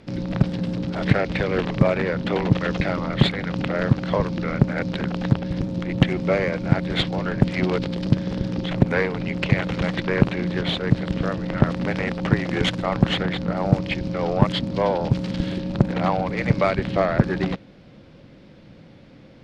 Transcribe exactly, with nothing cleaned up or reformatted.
I try to tell everybody, I told them every time I've seen them, if I ever caught them doing that, it'd be too bad. I just wondered if you would, someday when you can, the next day or two, just say confirming our many previous conversations. I want you to know once and for all that I don't want anybody fired at even